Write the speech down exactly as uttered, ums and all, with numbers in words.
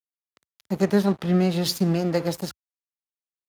Aquest és el primer jaciment d'aquestes